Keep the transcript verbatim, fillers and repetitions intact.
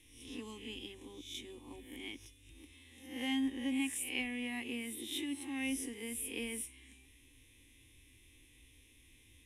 you will be able to open it. Then the next area is the chew toy. So this is